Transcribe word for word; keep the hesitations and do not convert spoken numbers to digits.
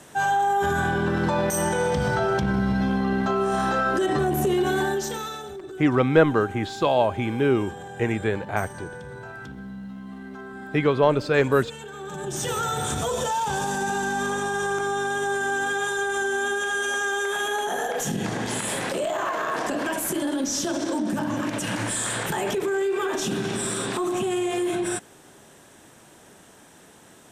He remembered, he saw, he knew, and he then acted. He goes on to say in verse Oh God, thank you very much. Okay.